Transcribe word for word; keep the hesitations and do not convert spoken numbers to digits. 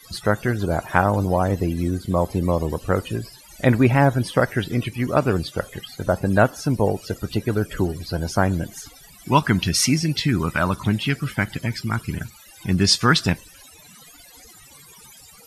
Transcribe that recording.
instructors about how and why they use multimodal approaches, and we have instructors interview other instructors about the nuts and bolts of particular tools and assignments. Welcome to Season two of Eloquentia Perfecta Ex Machina. In this first episode,